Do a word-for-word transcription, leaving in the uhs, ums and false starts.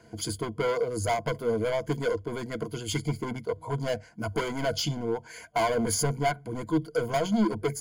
přistoupil Západ relativně odpovědně, protože všichni chtějí být obchodně napojeni na Čínu, ale my se nějak poněkud vlažní. Opět